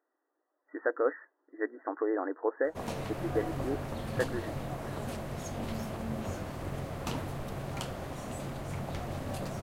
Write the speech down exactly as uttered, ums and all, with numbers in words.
C'est Sacoche, jadis employé dans les procès, était qualifié sac de justice.